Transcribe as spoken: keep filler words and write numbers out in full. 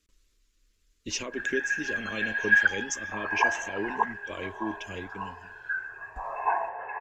Ich habe kürzlich an einer Konferenz arabischer Frauen in Beirut teilgenommen.